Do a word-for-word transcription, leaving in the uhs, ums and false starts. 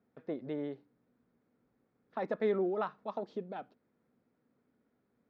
ปกติดีใครจะไปรู้ล่ะว่าเขาคิดแบบ